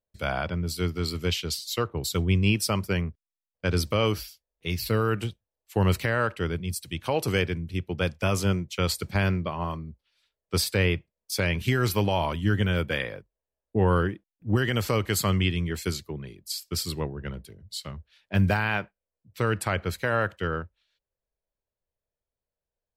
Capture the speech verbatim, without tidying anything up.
bad, and there's there's a vicious circle. So we need something that is both a third form of character that needs to be cultivated in people, that doesn't just depend on the state saying, here's the law, you're going to obey it, or we're going to focus on meeting your physical needs. This is what we're going to do. So, and that third type of character